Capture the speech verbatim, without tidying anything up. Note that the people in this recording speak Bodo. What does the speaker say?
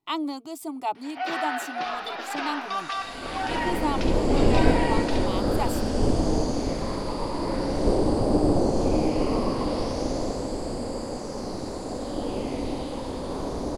आंनो गोसोम गाबनि गोदानसिन मडेलखौसो नांगौमोन। बे गोजाम गोमो गारिखौ आंनो मानो जासिदों?